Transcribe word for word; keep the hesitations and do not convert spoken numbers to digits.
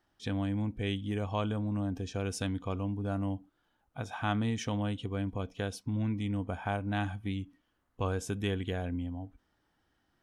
اجتماعیمون پیگیر حالمون و انتشار سمیکالون بودن و از همه شمایی که با این پادکست موندین و به هر نحوی باعث دلگرمی ما بود.